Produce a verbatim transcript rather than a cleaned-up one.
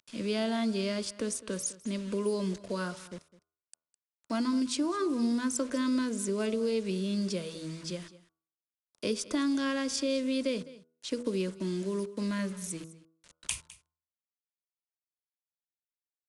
ebya langi eya kitositosi ne bbulu omukwafu. Wano mu kiwonvu mu maaso g'amazzi waliwo ebiyinjayinja. Ekitangaala ky'ebire kikubye kungulu ku mazzi.